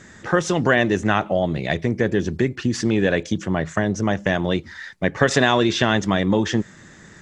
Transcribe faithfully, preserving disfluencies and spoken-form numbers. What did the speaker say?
personal brand is not all me. I think that there's a big piece of me that I keep for my friends and my family. My personality shines, my emotion